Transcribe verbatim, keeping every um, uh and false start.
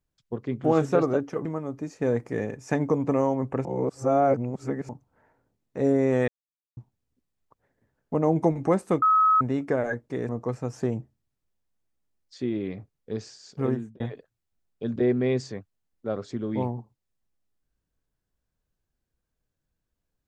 Porque Puede incluso ya ser, de está... hecho, la última noticia de que se ha encontrado, me parece, cosas, no sé qué. Eh, bueno, un compuesto que indica que es una cosa así. Sí, es Lo el, viste. de- el D M S. Claro, sí lo vi. Oh.